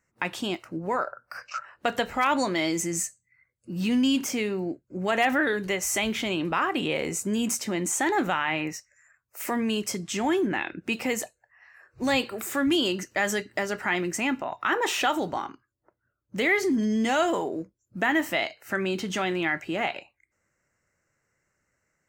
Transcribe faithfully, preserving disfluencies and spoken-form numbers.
I can't work. But the problem is, is you need to, whatever this sanctioning body is, needs to incentivize for me to join them. Because, like, for me, as a as a prime example, I'm a shovel bum. There's no benefit for me to join the R P A.